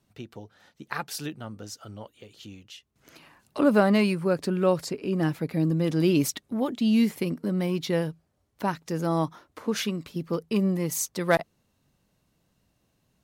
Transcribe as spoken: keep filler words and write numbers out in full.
people. The absolute numbers are not yet huge. Oliver, I know you've worked a lot in Africa and the Middle East. What do you think the major factors are pushing people in this direction?